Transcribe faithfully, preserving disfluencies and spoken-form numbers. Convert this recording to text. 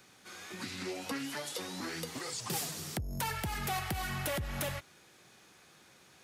We all break faster, rain. Let's go.